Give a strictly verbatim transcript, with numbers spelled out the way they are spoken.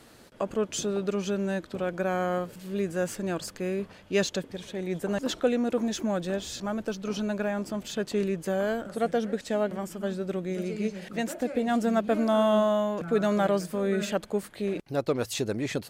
Oprócz drużyny, która gra w lidze seniorskiej, jeszcze w pierwszej lidze, szkolimy również młodzież. Mamy też drużynę grającą w trzeciej lidze, która też by chciała awansować do drugiej ligi, więc te pieniądze na pewno pójdą na rozwój siatkówki. Natomiast siedemdziesiąt